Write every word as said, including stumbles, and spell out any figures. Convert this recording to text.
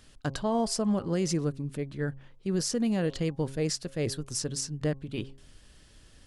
A tall, somewhat lazy-looking figure, he was sitting at a table face-to-face with the citizen deputy.